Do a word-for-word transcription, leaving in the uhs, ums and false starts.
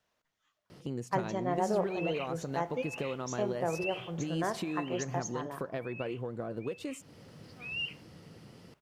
This time. This is really, really awesome. That book is going on my list. These two, we're going to have linked for everybody who are Garden of the Witches.